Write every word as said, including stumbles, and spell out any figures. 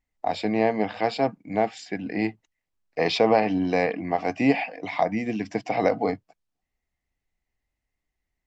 عشان يعمل خشب نفس الايه، آه، شبه ال- المفاتيح الحديد اللي بتفتح الابواب.